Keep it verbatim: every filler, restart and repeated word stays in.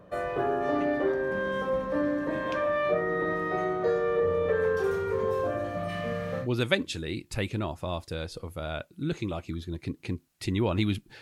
Was eventually taken off after sort of uh, looking like he was going to con- continue on. He was